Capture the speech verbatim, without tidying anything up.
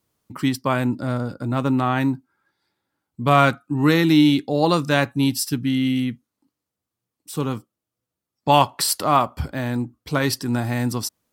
increased by an, uh, another nine. But really, all of that needs to be sort of boxed up and placed in the hands of